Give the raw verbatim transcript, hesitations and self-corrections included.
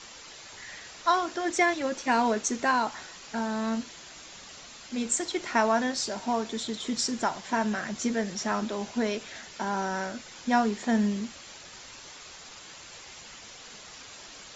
哦，豆浆油条我知道，嗯，每次去台湾的时候，就是去吃早饭嘛，基本上都会呃要一份